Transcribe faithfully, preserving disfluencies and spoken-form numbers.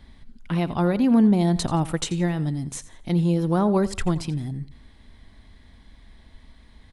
I have already one man to offer to your eminence, and he is well worth twenty men.